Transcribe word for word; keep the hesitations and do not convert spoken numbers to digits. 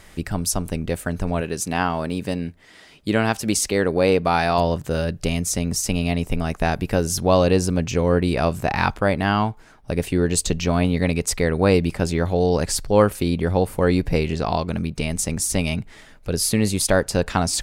become something different than what it is now. And even you don't have to be scared away by all of the dancing, singing, anything like that, because while it is a majority of the app right now, like if you were just to join, you're going to get scared away because your whole Explore feed, your whole For You page is all going to be dancing, singing. But as soon as you start to kind of